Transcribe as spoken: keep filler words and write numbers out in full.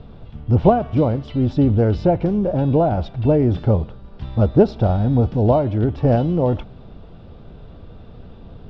The flap joints received their second and last glaze coat, but this time with the larger ten or